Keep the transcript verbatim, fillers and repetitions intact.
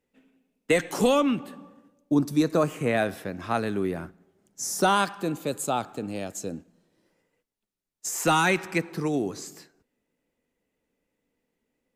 Der kommt und wird euch helfen. Halleluja. Sagt den verzagten Herzen, seid getrost.